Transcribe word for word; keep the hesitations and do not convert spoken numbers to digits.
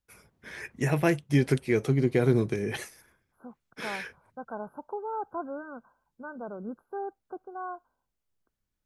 やばいっていう時が時々あるので、そっか。だからそこは多分、なんだろう、日常的な